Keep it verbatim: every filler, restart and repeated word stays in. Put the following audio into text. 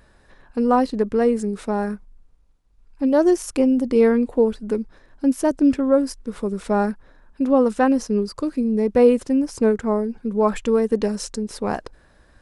and lighted a blazing fire. And others skinned the deer and quartered them, and set them to roast before the fire, and while the venison was cooking they bathed in the snow-torrent and washed away the dust and sweat.